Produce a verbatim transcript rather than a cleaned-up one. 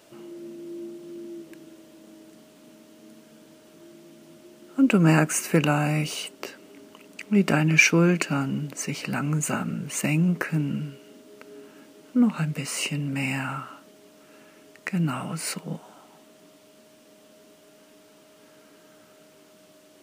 Und du merkst vielleicht, wie deine Schultern sich langsam senken. Noch ein bisschen mehr. Genau so.